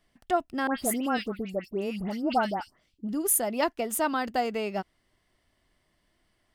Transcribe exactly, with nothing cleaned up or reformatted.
ಲ್ಯಾಪ್‌ಟಾಪ್‌ನ ಸರಿ ಮಾಡ್ಕೊಟ್ಟಿದ್ದಕ್ಕೆ ಧನ್ಯವಾದ. ಇದು ಸರ್ಯಾಗ್ ಕೆಲ್ಸ ಮಾಡ್ತಾ ಇದೆ ಈಗ.